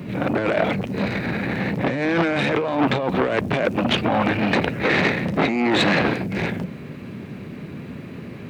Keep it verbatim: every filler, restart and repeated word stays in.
I know that. And I had a long talk with Red Patton this morning. He's